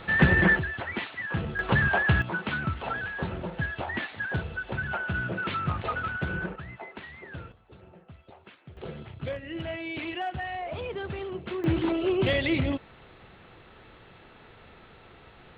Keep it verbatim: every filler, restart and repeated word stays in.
வெள்ளை இரவே